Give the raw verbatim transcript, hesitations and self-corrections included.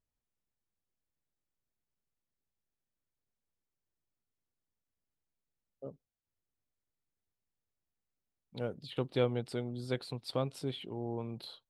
Ja. Ja, ich glaube, die haben jetzt irgendwie sechsundzwanzig und